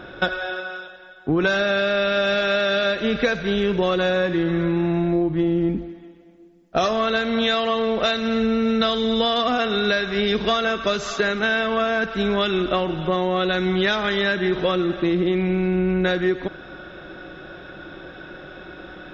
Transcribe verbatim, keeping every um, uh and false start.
أولئك في ضلال مبين أولم يروا أن الله الذي خلق السماوات والأرض ولم يعي بخلقهن بقدر